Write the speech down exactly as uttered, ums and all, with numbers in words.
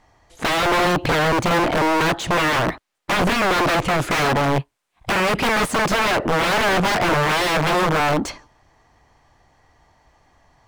family, parenting, and much more every Monday through Friday. And you can listen to it whenever and wherever you want.